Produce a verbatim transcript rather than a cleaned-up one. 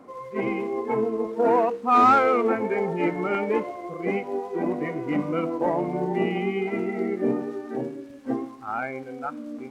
Siehst du vor Palmen den Himmel nicht, kriegst du den Himmel von mir. Eine Nacht